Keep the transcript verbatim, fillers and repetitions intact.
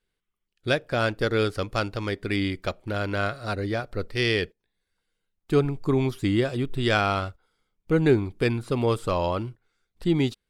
และการเจริญสัมพันธไมตรีกับนานาอารยประเทศจนกรุงศรีอยุธยาประหนึ่งเป็นสโมสรที่มี